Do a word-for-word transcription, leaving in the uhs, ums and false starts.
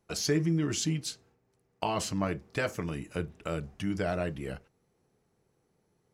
Uh, saving the receipts, awesome. I definitely uh, uh, do that idea.